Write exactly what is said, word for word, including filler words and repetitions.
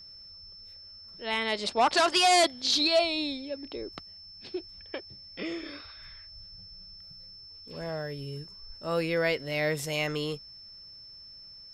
And I just walked off the edge. Yay! I'm a derp. Where are you? Oh, you're right there, Zammy.